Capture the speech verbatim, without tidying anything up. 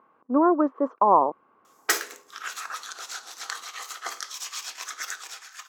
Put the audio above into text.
Nor was this all.